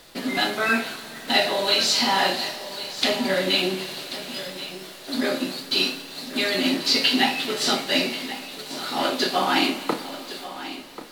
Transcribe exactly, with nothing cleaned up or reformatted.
Remember, I've always had a yearning, a really deep yearning to connect with something, call it divine.